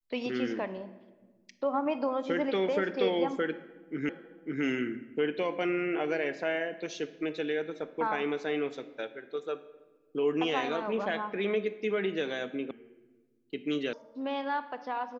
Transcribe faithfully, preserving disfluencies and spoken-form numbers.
तो ये चीज हम्म। करनी है। तो हम ये दोनों फिर चीजें तो लिखते हैं, फिर तो स्टेडियम। फिर हम्म हम्म, फिर तो अपन अगर ऐसा है तो शिफ्ट में चलेगा तो सबको टाइम हाँ, असाइन हो सकता है, फिर तो सब लोड नहीं असाइन आएगा। अपनी होगा हाँ। फैक्ट्री में कितनी बड़ी जगह है अपनी, कितनी जगह? उसमें ना पचास